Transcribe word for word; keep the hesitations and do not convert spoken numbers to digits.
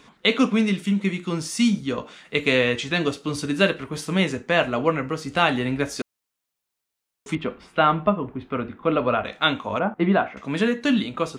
Ecco quindi il film che vi consiglio e che ci tengo a sponsorizzare per questo mese per la Warner Bros. Italia. Ringrazio l'ufficio stampa con cui spero di collaborare ancora e vi lascio, come già detto, il link qua sotto.